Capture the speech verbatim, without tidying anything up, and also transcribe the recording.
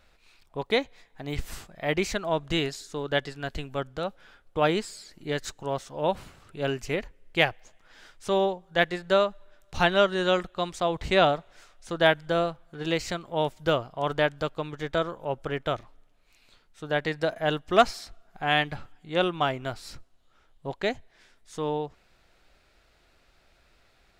okay. And if addition of this, so that is nothing but the twice H cross of L Z cap. So that is the final result comes out here. So that the relation of the or that the commutator operator, so that is the L plus and L minus, okay. So